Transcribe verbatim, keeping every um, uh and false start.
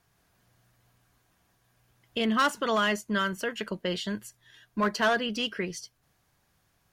In hospitalized non-surgical patients, mortality decreased.